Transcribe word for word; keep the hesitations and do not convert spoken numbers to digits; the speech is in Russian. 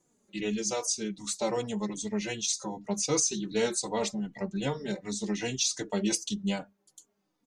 и реализация двустороннего разоруженческого процесса являются важными проблемами разоруженческой повестки дня.